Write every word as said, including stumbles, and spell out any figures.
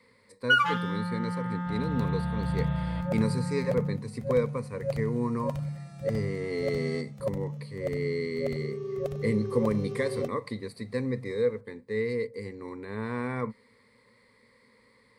Estas que tú mencionas argentinos no los conocía. Y no sé si de repente sí pueda pasar que uno, eh, como que, en, como en mi caso, ¿no? Que yo estoy tan metido de repente en una